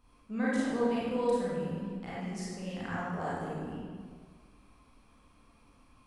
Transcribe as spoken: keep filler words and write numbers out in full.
The merchant will make gold for me, and his queen I'll gladly be.